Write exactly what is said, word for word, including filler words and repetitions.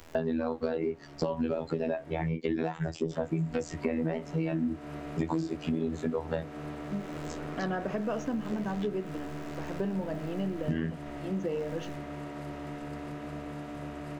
اللي هو بقى ايه طبل بقى وكده، لا يعني اللحن هتلاقيه خفيف بس الكلمات هي الجزء الكبير اللي في الاغنيه. انا بحب اصلا محمد عبده جدا، بحب المغنيين المغنيين زي رشد